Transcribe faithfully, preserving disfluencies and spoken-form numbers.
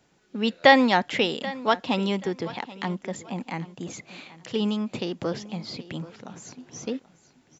Return your tray. What can you do to help uncles and aunties cleaning tables and sweeping floors? See?